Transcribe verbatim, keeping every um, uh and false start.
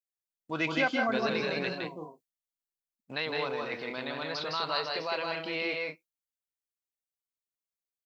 वो देखिए आपने? नहीं वो नहीं देखी मैंने, मैंने सुना था इसके बारे में कि